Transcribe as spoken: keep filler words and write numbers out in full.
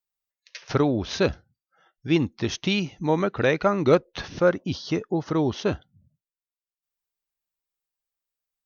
Frose. Vinterstid må me kle kan godt for ikke å frose.